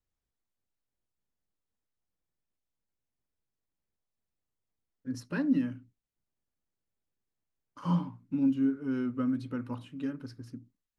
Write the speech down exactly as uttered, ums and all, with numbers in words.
L'Espagne? Oh, mon Dieu, euh, bah me dis pas le Portugal parce que c'est